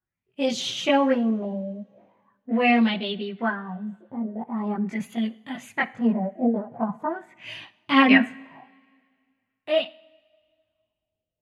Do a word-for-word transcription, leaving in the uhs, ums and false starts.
is showing me where my baby was, and I am just a, a spectator in that process. And yep. it,